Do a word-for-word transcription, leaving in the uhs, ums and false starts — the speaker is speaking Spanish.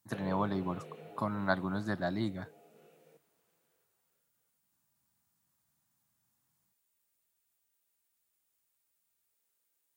Entrené voleibol con algunos de la liga.